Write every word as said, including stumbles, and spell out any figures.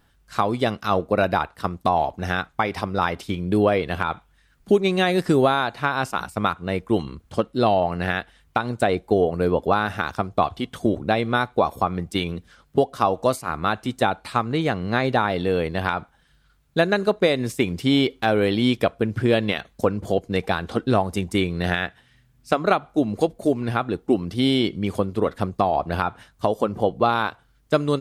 เขายังเอากระดาษคำตอบนะฮะไปทำลายทิ้งด้วยนะครับพูดง่ายๆก็คือว่าถ้าอาสาสมัครในกลุ่มทดลองนะฮะตั้งใจโกงโดยบอกว่าหาคำตอบที่ถูกได้มากกว่าความเป็นจริงพวกเขาก็สามารถที่จะทำได้อย่างง่ายดายเลยนะครับและนั่นก็เป็นสิ่งที่แอเรลลี่กับเพื่อนๆเนี่ยค้นพบในการทดลองจริงๆนะฮะสำหรับกลุ่มควบคุมนะครับหรือกลุ่มที่มีคนตรวจคำตอบนะครับเขาค้นพบว่าจำนวน